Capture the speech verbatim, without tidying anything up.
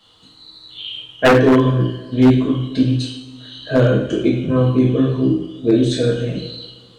I told her we could teach her to ignore people who waste her name.